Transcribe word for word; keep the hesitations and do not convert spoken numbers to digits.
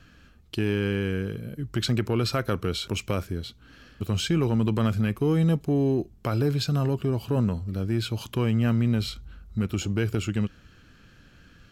Και υπήρξαν και πολλές άκαρπες προσπάθειες. Με τον σύλλογο, με τον Παναθηναϊκό, είναι που παλεύεις ένα ολόκληρο χρόνο. Δηλαδή, είσαι οκτώ εννιά μήνες με τους συμπαίκτες σου και με...